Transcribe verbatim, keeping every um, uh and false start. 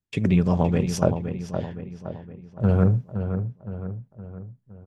Tigrinho normalmente, sabe? Aham, aham, aham, aham.